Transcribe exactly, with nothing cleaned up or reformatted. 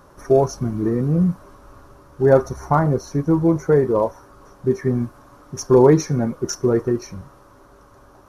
reinforcement-learning, we have to find a suitable trade-off between exploration and exploitation.